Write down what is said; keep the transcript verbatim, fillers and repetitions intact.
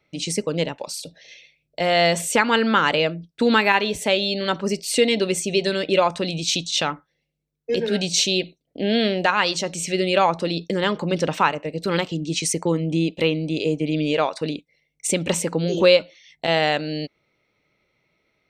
dieci secondi ed è a posto. Eh, siamo al mare, tu magari sei in una posizione dove si vedono i rotoli di ciccia mm-hmm. e tu dici mm, dai, cioè ti si vedono i rotoli, e non è un commento da fare perché tu non è che in dieci secondi prendi ed elimini i rotoli, sempre se comunque sì. ehm,